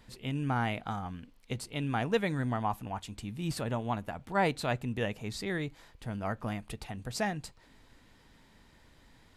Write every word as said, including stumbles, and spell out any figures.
It's in my um, it's in my living room where I'm often watching T V, so I don't want it that bright. So I can be like, "Hey Siri, turn the arc lamp to ten percent."